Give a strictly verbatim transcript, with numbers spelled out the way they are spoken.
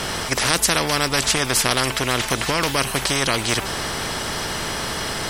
هڅه روانه ده چې د سالنګ تونل په دواړو برخو کې راګیر